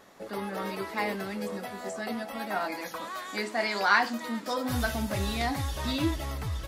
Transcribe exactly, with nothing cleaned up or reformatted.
pelo meu amigo Caio Nunes, meu professor e meu coreógrafo. Eu estarei lá junto com todo mundo da companhia e